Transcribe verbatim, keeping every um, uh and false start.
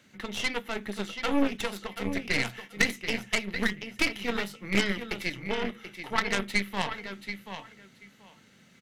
Consumer Focus has only just got into gear. This is a ridiculous move. It is one Quango too far.